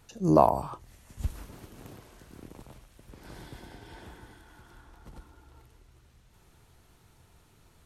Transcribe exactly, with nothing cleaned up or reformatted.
law.